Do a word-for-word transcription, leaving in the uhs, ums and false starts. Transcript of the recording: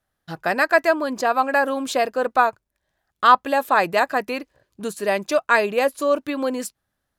म्हाका नाका त्या मनशावांगडा रूम शॅर करपाक. आपल्या फायद्याखातीर दुसऱ्यांच्यो आयडिया चोरपी मनीस तो.